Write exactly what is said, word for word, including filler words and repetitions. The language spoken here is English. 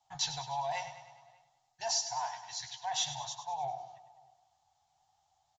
to the boy. This time his expression was cold.